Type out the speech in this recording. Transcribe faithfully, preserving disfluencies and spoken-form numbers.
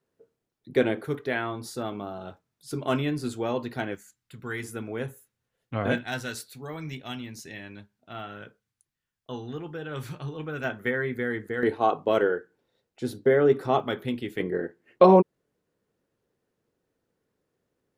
Gonna cook down some uh, some onions as well to kind of to braise them with. All right. And as I was throwing the onions in, uh, a little bit of a little bit of that very very very hot butter just barely caught my pinky finger. Oh.